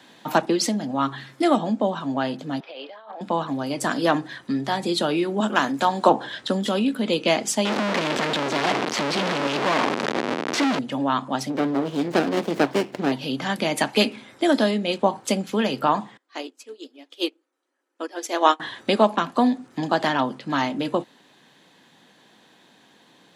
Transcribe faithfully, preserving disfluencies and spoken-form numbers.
發表聲明話，呢個恐怖行為同埋其他恐怖行為嘅責任唔單止在於烏克蘭當局，仲在於佢哋嘅西方嘅製造者，首先係美國。聲明仲話，華盛頓冇譴責呢次襲擊同埋其他嘅襲擊，呢個對美國政府嚟講係昭然若揭。路透社話，美國白宮五個大樓同埋美國